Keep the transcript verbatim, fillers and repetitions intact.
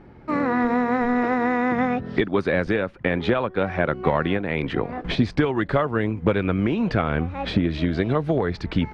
It was as if Angelica had a guardian angel. She's still recovering, but in the meantime, she is using her voice to keep